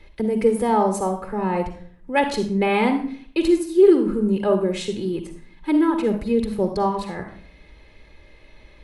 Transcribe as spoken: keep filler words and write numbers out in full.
And the gazelles all cried, "Wretched man, it is you whom the ogre should eat, and not your beautiful daughter."